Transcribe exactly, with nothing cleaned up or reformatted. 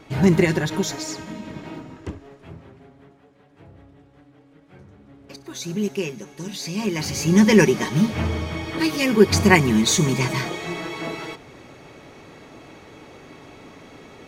entre otras cosas. ¿Es posible que el doctor sea el asesino del origami? Hay algo extraño en su mirada.